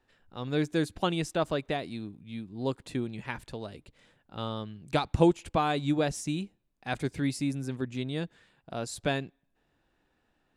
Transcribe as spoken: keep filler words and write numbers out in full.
Um, there's there's plenty of stuff like that you you look to and you have to like. Um, got poached by U S C after three seasons in Virginia. Uh, spent